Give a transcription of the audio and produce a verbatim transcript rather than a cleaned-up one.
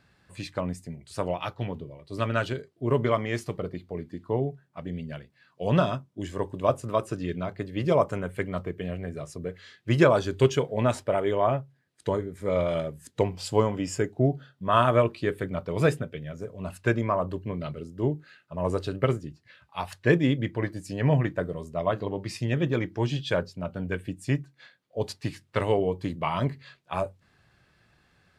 fiškálny stimul. To sa volá akomodovala. To znamená, že urobila miesto pre tých politikov, aby míňali. Ona už v roku dvadsať dvadsaťjeden, keď videla ten efekt na tej peňažnej zásobe, videla, že to, čo ona spravila v, to, v, v tom svojom výseku, má veľký efekt na tie ozajstné peniaze. Ona vtedy mala dupnúť na brzdu a mala začať brzdiť. A vtedy by politici nemohli tak rozdávať, lebo by si nevedeli požičať na ten deficit od tých trhov, od tých bank a